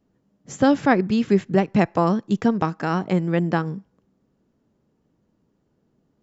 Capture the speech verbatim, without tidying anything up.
Stir Fried Beef with Black Pepper Ikan Bakar and Rendang